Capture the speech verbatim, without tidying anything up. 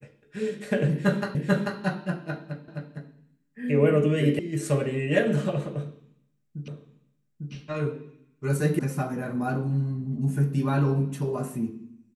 Y bueno, tuve que ir sobreviviendo. Claro. Pero sabes que saber armar un, un festival o un show así.